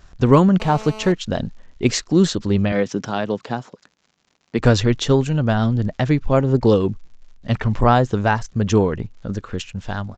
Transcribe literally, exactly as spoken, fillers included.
The Roman Catholic Church, then, exclusively merits the title of Catholic, because her children abound in every part of the globe and comprise the vast majority of the Christian family.